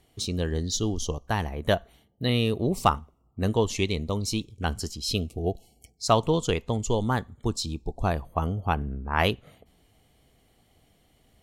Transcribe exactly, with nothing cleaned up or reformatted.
行的人事物所带来的，那无妨能够学点东西，让自己幸福。少多嘴，动作慢，不急不快，缓缓来。